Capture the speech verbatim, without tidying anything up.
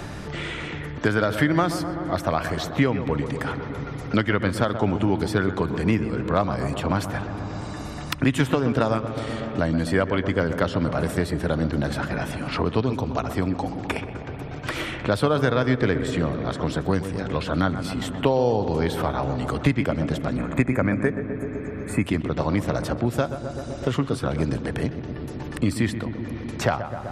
Desde las firmas hasta la gestión política. No quiero pensar cómo tuvo que ser el contenido del programa de dicho máster. Dicho esto de entrada, la inmensidad política del caso me parece sinceramente una exageración, sobre todo en comparación con qué. Las horas de radio y televisión, las consecuencias, los análisis, todo es faraónico, típicamente español. Típicamente, si quien protagoniza la chapuza resulta ser alguien del P P. Insisto, cha.